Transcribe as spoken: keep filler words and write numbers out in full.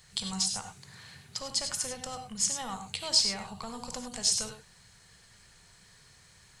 きました。到着すると娘は教師や他の子供たちと